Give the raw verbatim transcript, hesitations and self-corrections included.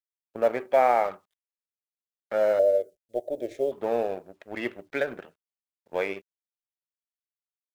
Vous n'avez pas euh, beaucoup de choses dont vous pourriez vous plaindre. Vous voyez?